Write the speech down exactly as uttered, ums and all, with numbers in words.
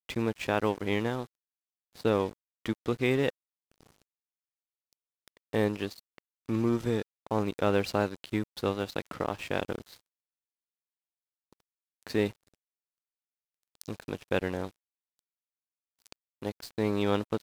too much shadow over here now. So duplicate it and just move it on the other side of the cube so there's like cross shadows. See? Looks much better now. Next thing, you want to put